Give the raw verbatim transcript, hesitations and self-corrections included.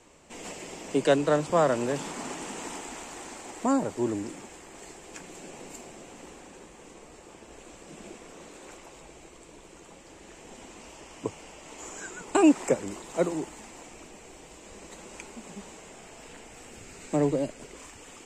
Ikan transparan guys. Marah gulung. Angkat. Aduh. Marah kayak